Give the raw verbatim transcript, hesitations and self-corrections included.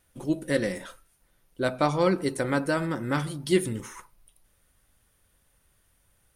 Groupe L R. La parole est à Madame Marie Guévenoux.